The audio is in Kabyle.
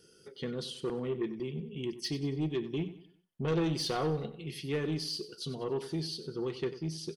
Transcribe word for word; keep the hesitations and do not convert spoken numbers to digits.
Akken asefru ilelli yettili d ilelli mi ara yesɛu ifyar-is d tmeɣrut-is d wakkat-is